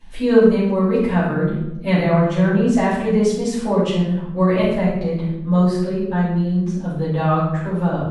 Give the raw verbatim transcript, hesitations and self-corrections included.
Few of them were recovered, and our journeys after this misfortune were effected mostly by means of the dog Travaux.